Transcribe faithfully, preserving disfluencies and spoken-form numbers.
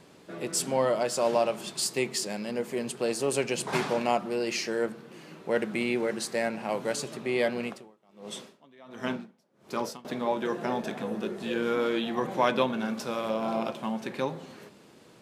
It's more, I saw a lot of stakes and interference plays. Those are just people not really sure of where to be, where to stand, how aggressive to be, and we need to work on those. On the other hand, tell something about your penalty kill, that uh, you were quite dominant uh, at penalty kill.